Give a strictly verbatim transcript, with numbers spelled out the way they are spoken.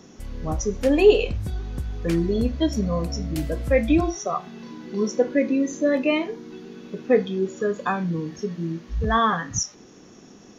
What is the leaf? The leaf is known to be the producer. Who's the producer again? The producers are known to be plants.